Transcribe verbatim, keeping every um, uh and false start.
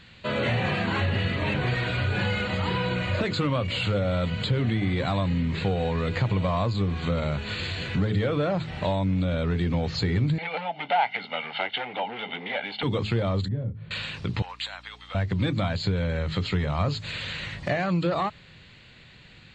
Thanks very much, uh, Tony Allen, for a couple of hours of uh, radio there on uh, Radio North Sea. And he'll help me back, as a matter of fact. I haven't got rid of him yet. He's still got three hours to go. The poor chap, he'll be back at midnight uh, for three hours. And uh, I...